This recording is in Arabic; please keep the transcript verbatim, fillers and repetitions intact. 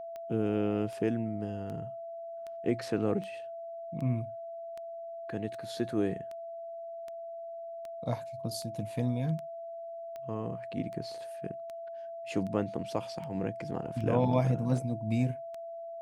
آه فيلم آه اكس لارج. امم كانت قصته ايه؟ احكي قصة الفيلم يعني. اه احكي لي قصة الفيلم. شوف بقى انت مصحصح ومركز مع اللي الافلام هو واحد ولا؟ وزنه كبير،